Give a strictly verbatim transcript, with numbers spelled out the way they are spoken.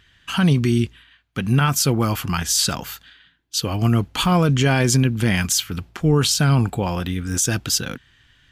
Honeybee, but not so well for myself. So I want to apologize in advance for the poor sound quality of this episode.